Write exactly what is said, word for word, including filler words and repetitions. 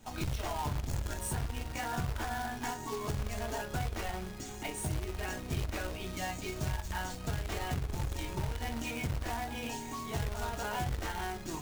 Okay, chong, masakit ka anak ko nga nalabayan. Ay sigat ikaw iya kita apayan. Kung imulang kita ni yang mabata.